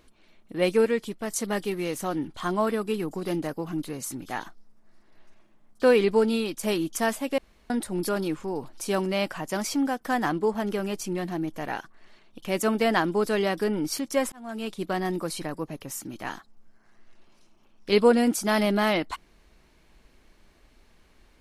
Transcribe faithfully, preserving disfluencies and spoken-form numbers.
외교를 뒷받침하기 위해선 방어력이 요구된다고 강조했습니다. 또 일본이 제이 차 세계대전 종전 이후 지역 내 가장 심각한 안보 환경에 직면함에 따라 개정된 안보 전략은 실제 상황에 기반한 것이라고 밝혔습니다. 일본은 지난해 말